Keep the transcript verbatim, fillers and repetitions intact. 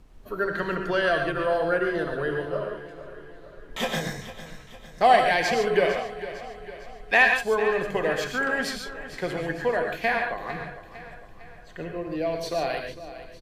If we're gonna come into play, I'll get her all ready and away we'll go. All right, guys, here we go. That's where we're gonna put our screws, because when we put our cap on, it's gonna go to the outside.